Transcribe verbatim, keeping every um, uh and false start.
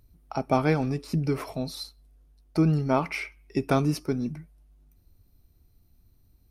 Apparaît en équipe de France, Tony Marsh est indisponible.